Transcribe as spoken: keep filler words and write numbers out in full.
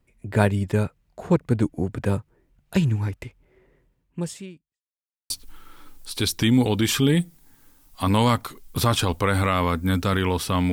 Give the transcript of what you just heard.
ꯒꯥꯔꯤꯗ ꯈꯣꯠꯄꯗꯨ ꯎꯕꯗ ꯑꯩ ꯅꯨꯡꯉꯥꯏꯇꯦ꯫ ꯃꯁꯤ Ste s týmu odišli a Novák začal prehrávať, nedarilo sa mu.